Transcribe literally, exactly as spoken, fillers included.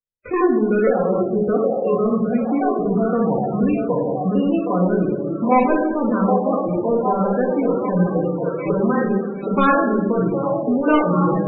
ଖେଳ ମୁଣ୍ଡରେ ଅବସ୍ଥିତ ଏବଂ ଦ୍ୱିତୀୟ ବୃହତ୍ତମ ଦ୍ୱୀପ ମିନି କଣ୍ଡୋଲି ମହଲଙ୍କ ନାମକ ଏକ ଜନଜାତି ଅର୍ଥନୀତି ଯେଉଁମାନେ ବାର ଦ୍ୱୀପରେ ମୂଳ